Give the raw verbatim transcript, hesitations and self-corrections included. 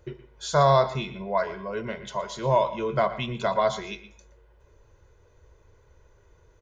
沙田圍呂明才小學要搭邊架巴士